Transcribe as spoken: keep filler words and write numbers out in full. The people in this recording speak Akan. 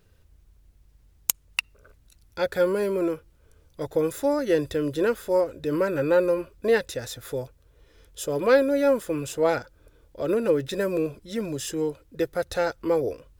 Akamman mu no, ɔkɔmfoɔ yɛ ntɛmgyinafoɔ de ma nananom ne ateasefoɔ. So ɔman no yɛ mfomsoɔ a, ɔno na ogyina mu yi mmusuo de pata ma wɔn.